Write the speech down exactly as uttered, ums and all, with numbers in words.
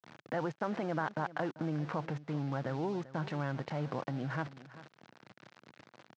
There was something about that opening proper scene where they're all sat around the table and you have